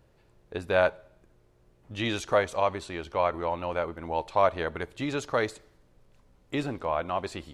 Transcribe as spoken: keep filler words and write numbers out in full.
is that Jesus Christ obviously is God. We all know that. We've been well taught here. But if Jesus Christ isn't God, and obviously he,